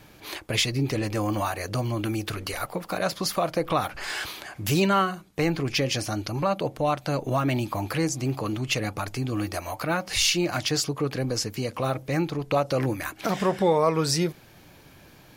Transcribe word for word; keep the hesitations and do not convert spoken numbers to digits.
președintele de onoare, domnul Dumitru Diacov, care a spus foarte clar: vina pentru ceea ce s-a întâmplat o poartă oamenii concreți din conducerea Partidului Democrat și acest lucru trebuie să fie clar pentru toată lumea. Apropo, aluziv